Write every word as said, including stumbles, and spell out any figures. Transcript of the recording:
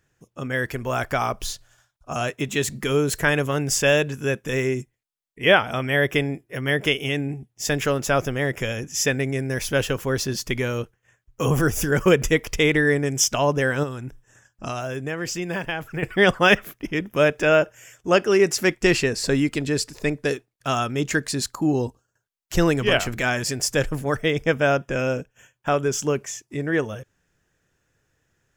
American Black Ops, uh, it just goes kind of unsaid that they, yeah, American America in Central and South America sending in their special forces to go overthrow a dictator and install their own. Uh, never seen that happen in real life, dude. But uh, luckily it's fictitious, so you can just think that uh, Matrix is cool, killing a yeah. bunch of guys instead of worrying about uh, how this looks in real life.